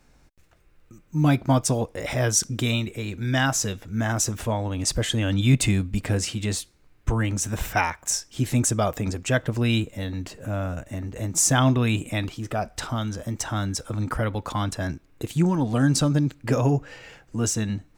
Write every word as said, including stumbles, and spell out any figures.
Mike Mutzel has gained a massive, massive following, especially on YouTube, because he just brings the facts. He thinks about things objectively and uh, and and soundly, and he's got tons and tons of incredible content. If you want to learn something, go listen